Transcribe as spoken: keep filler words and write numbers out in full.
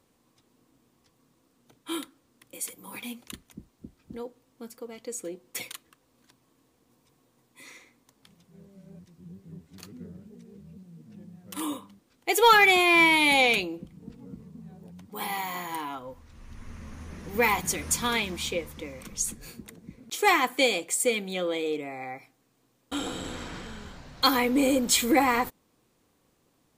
Is it morning? Nope. Let's go back to sleep. It's morning! Wow. Rats are time shifters. Traffic simulator. I'm in traffic.